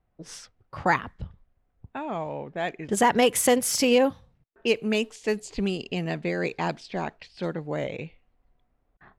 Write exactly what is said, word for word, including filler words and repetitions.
crap. Oh, that is... Does that make sense to you? It makes sense to me in a very abstract sort of way.